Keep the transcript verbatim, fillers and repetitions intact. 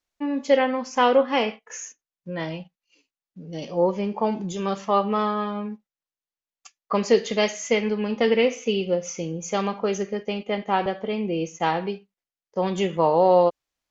Um Tiranossauro Rex, né? É, ou vem com- de uma forma como se eu estivesse sendo muito agressiva, assim. Isso é uma coisa que eu tenho tentado aprender, sabe? Tom de voz.